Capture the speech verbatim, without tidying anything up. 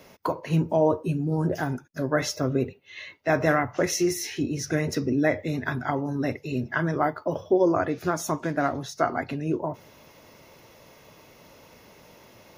got him all immune and the rest of it, that there are places he is going to be let in and I won't let in. I mean, like a whole lot. It's not something that I will start like, you know, you off